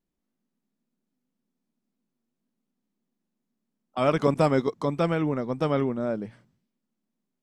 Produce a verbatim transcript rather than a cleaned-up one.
A ver, contame, co- contame alguna, contame alguna, dale.